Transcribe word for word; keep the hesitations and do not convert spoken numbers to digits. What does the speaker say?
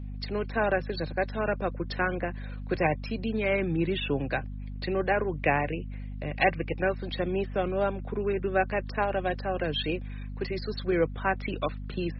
Tinotaura sezvatakataura pakutanga kuti hatidi nyaya yemhirizhonga, tinoda rugare. Uh, Advocate Nelson Chamisa, unova mukuru wedu, vakataura vataurazve kuti isusu we're a party of peace.